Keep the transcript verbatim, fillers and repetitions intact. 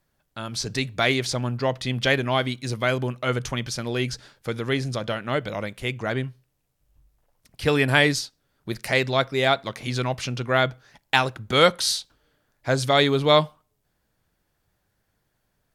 Um, Sadiq Bey, if someone dropped him. Jaden Ivey is available in over twenty percent of leagues. For the reasons I don't know, but I don't care. Grab him. Killian Hayes, with Cade likely out, like he's an option to grab. Alec Burks has value as well.